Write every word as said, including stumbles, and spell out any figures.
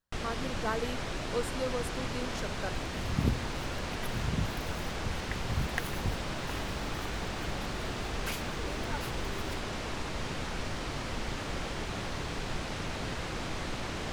मागीर गाडी असल्यो वस्तू दिवंक शकतात.